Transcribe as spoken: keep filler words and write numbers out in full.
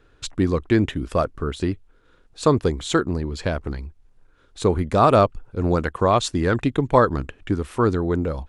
Must be looked into, thought Percy. Something certainly was happening. So he got up and went across the empty compartment to the further window.